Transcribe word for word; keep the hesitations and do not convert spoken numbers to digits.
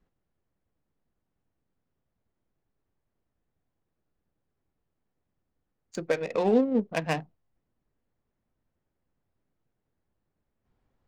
Super, uh, ajá.